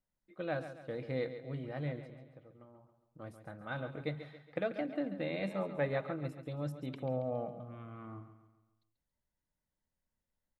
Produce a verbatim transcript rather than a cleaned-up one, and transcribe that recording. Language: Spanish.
películas, yo dije, uy, dale, el cine de terror no, no es tan malo, porque creo que antes de eso veía con mis primos tipo, mm,